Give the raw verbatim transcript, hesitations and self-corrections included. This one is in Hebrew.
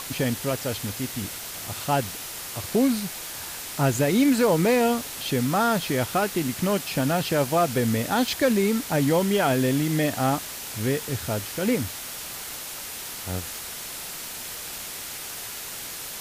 שהאינפלציה השנתית היא אחד אחוז, אז האם זה אומר שמה שיכלתי לקנות שנה שעברה ב-מאה שקלים, היום יעלה לי מאה ואחד שקלים? אז